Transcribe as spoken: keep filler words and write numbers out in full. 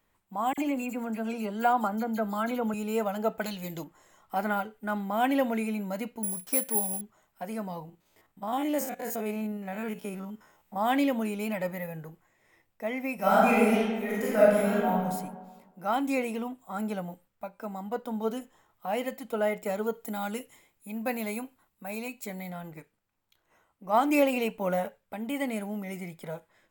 மாநில நீதிமன்றங்களில் எல்லாம் அந்தந்த மாநில மொழியிலேயே வழங்கப்படல் வேண்டும். அதனால் நம் மாநில மொழிகளின் மதிப்பும் முக்கியத்துவமும் அதிகமாகும். மாநில சட்டசபையின் நடவடிக்கைகளும் மாநில மொழியிலே நடைபெற வேண்டும். கல்வி காந்தியடிகள் எடுத்துக்காட்டுகள் மாமூசி. காந்தியடிகளும் ஆங்கிலமும் பக்கம் ஐம்பத்தொம்போது ஆயிரத்தி தொள்ளாயிரத்தி அறுபத்தி நாலு இன்ப நிலையம் மயிலை சென்னை நான்கு. காந்தியடிகளைப் போல பண்டித நேருவும் எழுதியிருக்கிறார்.